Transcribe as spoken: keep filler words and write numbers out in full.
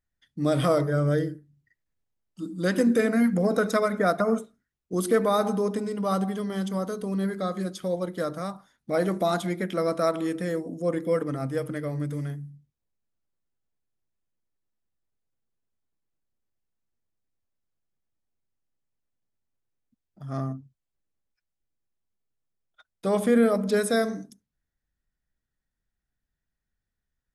मजा आ गया भाई। लेकिन तेने बहुत अच्छा ओवर किया था उस उसके बाद दो तीन दिन बाद भी जो मैच हुआ था तो उन्हें भी काफी अच्छा ओवर किया था। भाई जो पांच विकेट लगातार लिए थे वो रिकॉर्ड बना दिया अपने गांव में तूने। हाँ। तो फिर अब जैसे